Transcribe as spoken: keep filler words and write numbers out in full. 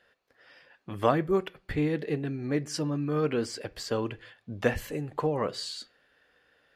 Vibert appeared in the Midsomer Murders episode "Death in Chorus".